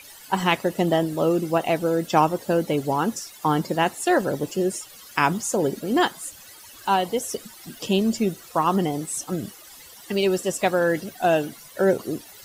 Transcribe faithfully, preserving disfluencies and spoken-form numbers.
a hacker can then load whatever Java code they want onto that server, which is absolutely nuts. Uh, this came to prominence. Um, I mean, it was discovered uh, early,